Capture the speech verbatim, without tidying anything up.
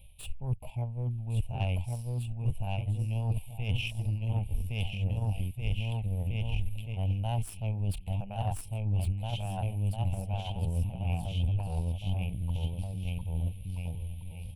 were covered with ice, covered with ice, and no fish, and no fish, no fish, no fish, and thus I was cut off, I was not, I was not, I was not, I was not, I was not,